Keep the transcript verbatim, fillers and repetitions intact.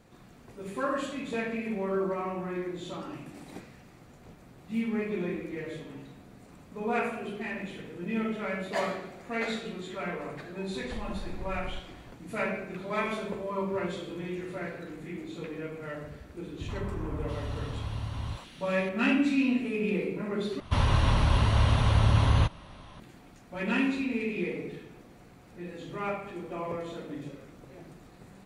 The first executive order Ronald Reagan signed deregulated gasoline. The left was panic-stricken. The New York Times thought prices would skyrocket. And in six months they collapsed. In fact, the collapse of oil prices was a major factor in defeating the Soviet Empire because it stripped them of their high price. By nineteen eighty-eight, remember it's by nineteen eighty-eight, it has dropped to one dollar seventy-two.